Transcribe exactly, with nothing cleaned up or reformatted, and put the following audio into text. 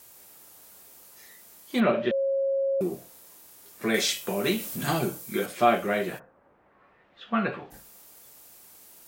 You're not just a flesh body. No, you're far greater. It's wonderful.